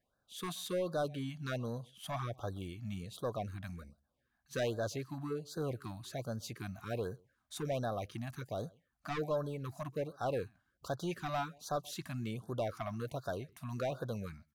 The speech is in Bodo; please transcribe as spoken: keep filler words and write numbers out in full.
स्वच्छगागि नानु सहाभागि नि स्लगान होदोंमोन, जाय गासैखौबो सोहोरखौ साखोन-सिखोन आरो समायना लाखिनो थाखाय गाव-गावनि नखरफोर आरो खाथि-खाला साब-सिखोननि हुदा खालामनो थाखाय थुलुंगा होदोंमोन।